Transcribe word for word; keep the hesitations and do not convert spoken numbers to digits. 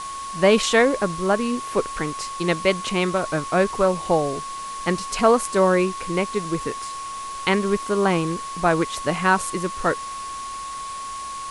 They show a bloody footprint in a bedchamber of Oakwell Hall, and tell a story connected with it, and with the lane by which the house is approached.